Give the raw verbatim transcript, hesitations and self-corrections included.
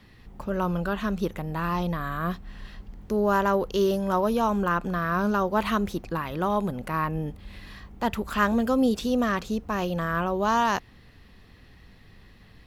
คนเรามันก็ทำผิดกันได้นะตัวเราเองเราก็ยอมรับนะเราก็ทำผิดหลายรอบเหมือนกันแต่ทุกครั้งมันก็มีที่มาที่ไปนะเราว่า